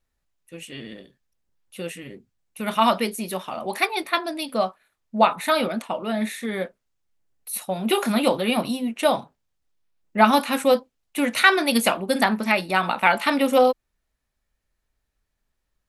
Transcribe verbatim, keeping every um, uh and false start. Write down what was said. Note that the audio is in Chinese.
就是就是就是好好对自己就好了。我看见他们那个网上有人讨论是从就可能有的人有抑郁症，然后他说就是他们那个角度跟咱们不太一样吧，反正他们就说